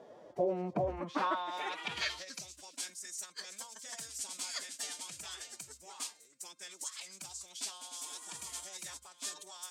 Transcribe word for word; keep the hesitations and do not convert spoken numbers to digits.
Boum boum chat. Et ton problème c'est simplement qu'elle s'en m'appelle Terrentine. Wow, quand elle whine dans son chat, il y a pas que toi